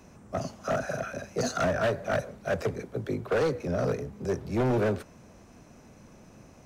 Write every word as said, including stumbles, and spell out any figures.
Well, uh, yeah, I, I, I think it would be great, you know, that, that you move in